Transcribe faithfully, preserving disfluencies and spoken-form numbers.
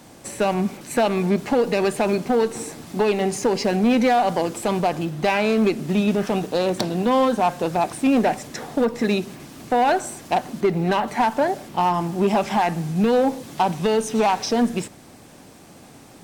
Some some report there were some reports going in social media about somebody dying with bleeding from the ears and the nose after vaccine. That's totally false. That did not happen. Um, we have had no adverse reactions.